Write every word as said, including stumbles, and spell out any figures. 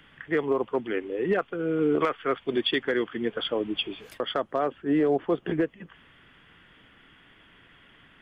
creăm doar probleme. Iată, lasă să răspundă cei care au primit așa o decizie. Așa pas, ei au fost pregătiți